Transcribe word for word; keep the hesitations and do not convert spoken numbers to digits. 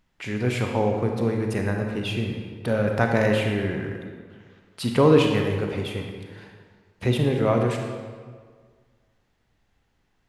值的时候会做一个简单的培训，这大概是几周的时间的一个培训。培训的主要就是